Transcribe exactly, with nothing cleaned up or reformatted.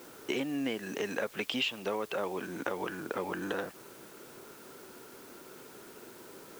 ان الابلكيشن دوت او ال او ال او ال